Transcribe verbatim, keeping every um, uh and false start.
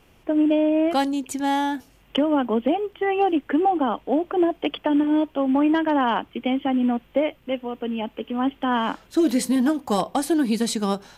とみです。こんにちは。今日は午前中より雲が多くなってきたなと思いながら自転車に乗ってレポートにやってきました。そうですね、なんか朝の日差しが